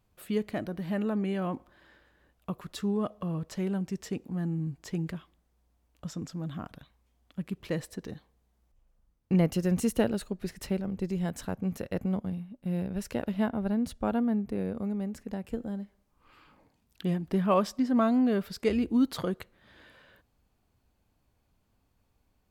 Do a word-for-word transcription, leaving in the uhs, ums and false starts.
firkanter. Det handler mere om at kunne ture og tale om de ting, man tænker, og sådan som man har det, og give plads til det. Nadja, den sidste aldersgruppe, vi skal tale om, det er de her tretten til atten-årige. Hvad sker der her, og hvordan spotter man det unge menneske, der er ked af det? Ja, det har også lige så mange øh, forskellige udtryk.